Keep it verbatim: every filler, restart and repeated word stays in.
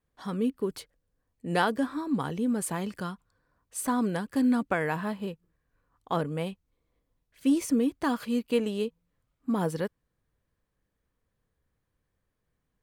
ہمیں کچھ ناگہاں مالی مسائل کا سامنا کرنا پڑ رہا ہے، اور میں فیس میں تاخیر کے لیے معذرت